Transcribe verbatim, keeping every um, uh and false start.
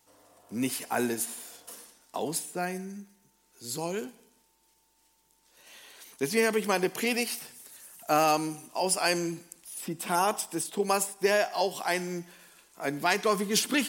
nicht alles aus sein soll. Deswegen habe ich meine Predigt ähm, aus einem Zitat des Thomas, der auch ein, ein weitläufiges Sprichwort